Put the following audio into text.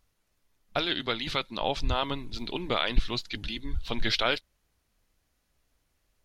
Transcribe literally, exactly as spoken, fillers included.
Alle überlieferten Aufnahmen sind unbeeinflusst geblieben von Gestalten